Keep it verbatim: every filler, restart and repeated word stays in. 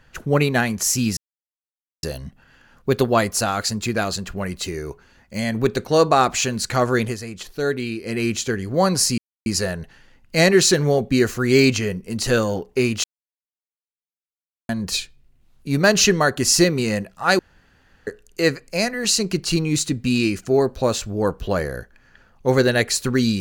twenty-nine season with the White Sox in two thousand twenty-two. And with the club options covering his age thirty and age thirty-one season, Anderson won't be a free agent until age. And you mentioned Marcus Semien. I, if Anderson continues to be a four plus WAR player over the next three